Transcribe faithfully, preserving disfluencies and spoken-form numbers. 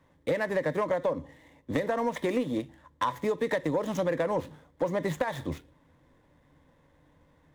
έναντι δεκατρείων κρατών. Δεν ήταν όμως και λίγοι αυτοί οι οποίοι κατηγόρησαν τους Αμερικανούς πως με τη στάση τους